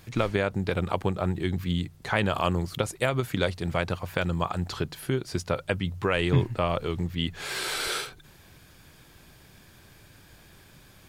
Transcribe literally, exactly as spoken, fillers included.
Hitler werden, der dann ab und an irgendwie, keine Ahnung, so das Erbe vielleicht in weiterer Ferne mal antritt für Sister Abigail, hm. da irgendwie